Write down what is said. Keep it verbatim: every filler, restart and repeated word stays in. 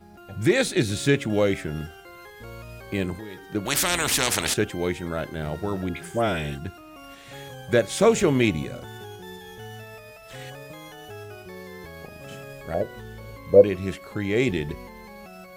This is a situation in which that we find ourselves in a situation right now where we find that social media, right, but it has created